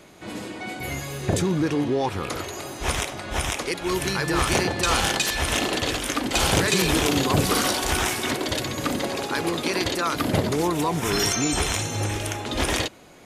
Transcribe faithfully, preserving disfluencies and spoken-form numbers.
Too little water. It will be I done. Will get it done. Ready. Too little lumber. I will get it done. More lumber is needed.